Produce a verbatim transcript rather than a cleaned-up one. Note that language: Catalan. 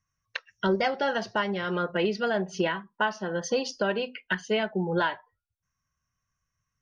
El deute d'Espanya amb el País Valencià passa de ser històric a ser acumulat.